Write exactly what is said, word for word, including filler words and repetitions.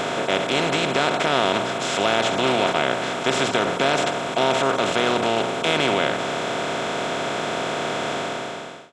at indeed.com slash Blue Wire. This is their best offer available anywhere.